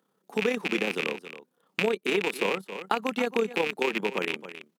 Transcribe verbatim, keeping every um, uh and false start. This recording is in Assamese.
খুবেই সুবিধাজনক। মই এই বছৰ আগতীয়াকৈ কম কৰ দিব পাৰিম।